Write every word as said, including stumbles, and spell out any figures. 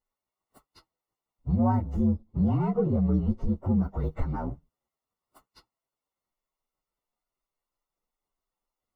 Mwangi nĩaragũrire mũithikiri kuma kũrĩ Kamau.